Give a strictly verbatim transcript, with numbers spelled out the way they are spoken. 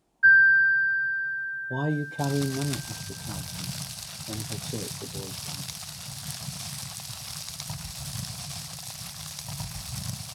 Why are you carrying money? Asked the accountant when he had searched the boy's bag.